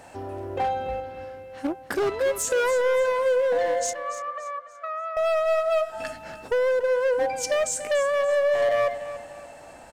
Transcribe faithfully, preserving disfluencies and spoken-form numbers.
How come it's always when I just get